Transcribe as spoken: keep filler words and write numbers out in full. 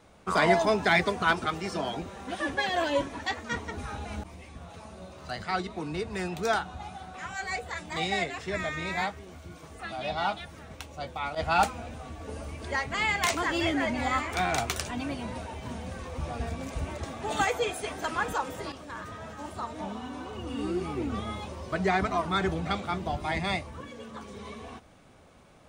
สายยังคล่องใจต้องตามคำที่สองไม่อร่อยใส่ข้าวญี่ปุ่นนิดนึงเพื่อเอาอะไรสั่งได้นี่เชื่อมแบบนี้ครับใส่เลยครับใส่ปากเลยครับอยากได้อะไรสั่งได้เลยนะอันนี้ไม่กินกุ้งร้อยสี่สิบแซลมอนสองสี่ค่ะกุ้งสองหกบรรยายมันออกมาเดี๋ยวผมทำคำต่อไปให้